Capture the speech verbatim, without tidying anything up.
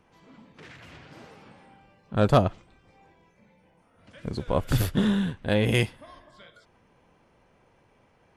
Alter. Ja, super. Ey.